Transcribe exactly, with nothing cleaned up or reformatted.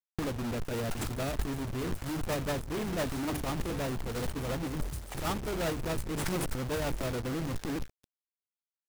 ದಿಂದ ತಯಾರಿಸಿದ ಉಡುಗೆ ಮುಂತಾದ ವೇಲ್ಲಾಗಿನ ಸಾಂಪ್ರದಾಯಿಕ ವಸ್ತುಗಳಲ್ಲಿ ಸಾಂಪ್ರದಾಯಿಕ ಕ್ರಿಸ್ಮಸ್ ಹೃದಯಾಕಾರಗಳು ಮತ್ತು